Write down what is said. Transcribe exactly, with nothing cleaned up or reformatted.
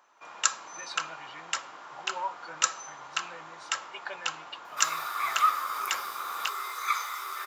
Dès son origine, Rouart connaît un dynamisme économique remarquable.